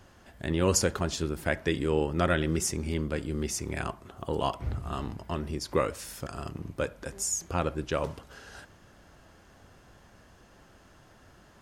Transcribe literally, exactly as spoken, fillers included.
And you're also conscious of the fact that you're not only missing him, but you're missing out a lot um, on his growth. Um, but that's part of the job.